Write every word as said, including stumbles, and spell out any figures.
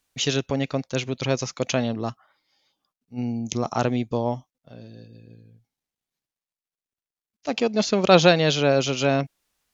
myślę, że poniekąd też był trochę zaskoczeniem dla, dla armii, bo yy, takie odniosłem wrażenie, że, że, że